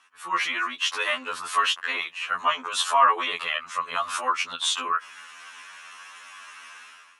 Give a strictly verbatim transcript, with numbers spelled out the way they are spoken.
Before she had reached the end of the first page, her mind was far away again from the unfortunate Stuart.